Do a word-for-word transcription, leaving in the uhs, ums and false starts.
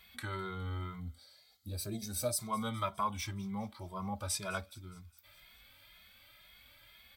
que il a fallu que je fasse moi-même ma part du cheminement pour vraiment passer à l'acte de